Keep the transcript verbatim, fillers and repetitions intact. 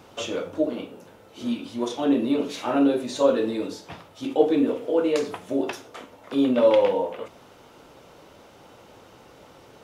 Putin, he, he was on the news. I don't know if you saw the news. He opened the audience vote in uh,